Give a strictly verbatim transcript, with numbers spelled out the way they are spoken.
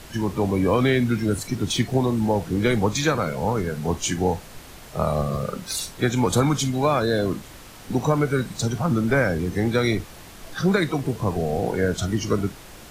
그리고 또 뭐 연예인들 중에 특히 또 지코는 뭐 굉장히 멋지잖아요. 예, 멋지고, 아, 예, 좀 뭐 젊은 친구가, 예, 녹화하면서 자주 봤는데, 예, 굉장히 상당히 똑똑하고, 예, 자기 주관도